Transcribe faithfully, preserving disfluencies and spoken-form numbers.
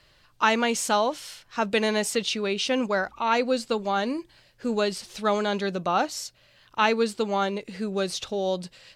I myself have been in a situation where I was the one who was thrown under the bus. I was the one who was told